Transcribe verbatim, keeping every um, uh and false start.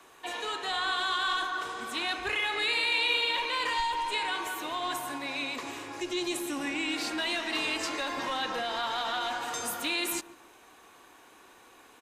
Где неслышная в речках вода, здесь